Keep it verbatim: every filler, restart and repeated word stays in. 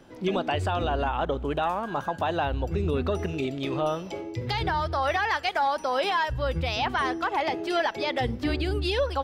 Nhưng mà tại sao là là ở độ tuổi đó mà không phải là một cái người có kinh nghiệm nhiều hơn? Cái độ tuổi đó là cái độ tuổi uh, vừa trẻ và có thể là chưa lập gia đình, chưa dướng díu